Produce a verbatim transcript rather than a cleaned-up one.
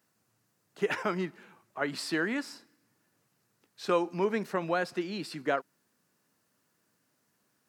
I mean, are you serious? So moving from west to east, you've got